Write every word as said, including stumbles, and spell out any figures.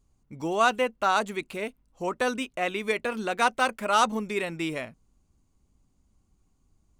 ਗੋਆ ਦੇ ਤਾਜ ਵਿਖੇ ਹੋਟਲ ਦੀ ਐਲੀਵੇਟਰ ਲਗਾਤਾਰ ਖ਼ਰਾਬ ਹੁੰਦੀ ਰਹਿੰਦੀ ਹੈ।